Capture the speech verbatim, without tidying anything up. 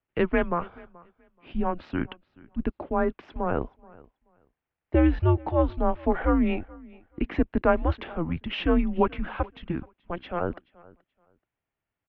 "Erema," he answered, with a quiet smile. "There is no cause now for hurrying, except that I must hurry to show you what you have to do, my child."